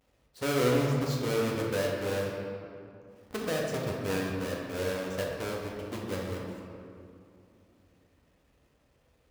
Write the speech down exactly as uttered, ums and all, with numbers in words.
So it is the story of a bad boy. But not such a very bad boy as I told you to begin with.